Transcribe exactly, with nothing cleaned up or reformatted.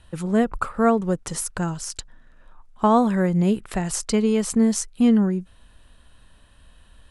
lip curled with disgust, all her innate fastidiousness in re-